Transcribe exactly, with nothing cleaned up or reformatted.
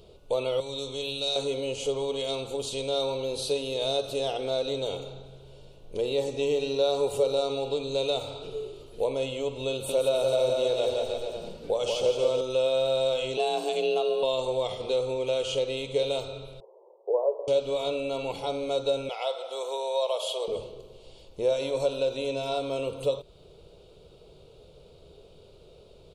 ونعوذ بالله من شرور أنفسنا ومن سيئات أعمالنا من يهده الله فلا مضل له ومن يضلل فلا هادي له وأشهد أن لا إله إلا الله وحده لا شريك له وأشهد أن محمدا عبده ورسوله يا أيها الذين آمنوا اتقوا